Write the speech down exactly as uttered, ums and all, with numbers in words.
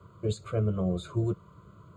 There's criminals who would